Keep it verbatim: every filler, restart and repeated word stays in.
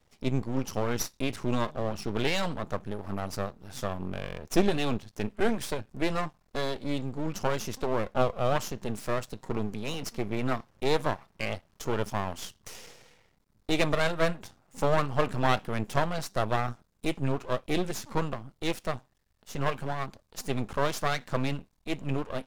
i den gule trøjes hundrede års jubilæum, og der blev han altså, som øh, tidligere nævnt, den yngste vinder øh, i den gule trøjes historie, og også den første kolumbianske vinder ever af Tour de France. Egan Bernal vandt foran holdkammerat Geraint Thomas, der var et minut og elleve sekunder efter sin holdkammerat. Steven Kruijswijk kom ind et minut og